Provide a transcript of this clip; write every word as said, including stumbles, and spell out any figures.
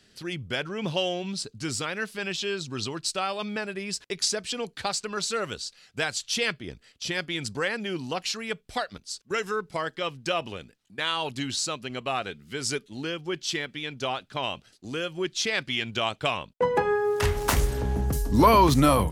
Three-bedroom homes, designer finishes, resort-style amenities, exceptional customer service. That's Champion. Champion's brand new luxury apartments. River Park of Dublin. Now do something about it. Visit live with champion dot com. live with champion dot com. Lowe's knows